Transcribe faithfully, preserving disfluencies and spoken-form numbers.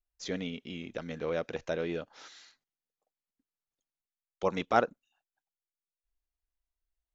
y, y también le voy a prestar oído. Por mi parte,